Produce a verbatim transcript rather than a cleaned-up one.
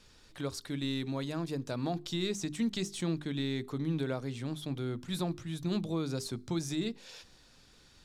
Lorsque les moyens viennent à manquer, c'est une question que les communes de la région sont de plus en plus nombreuses à se poser.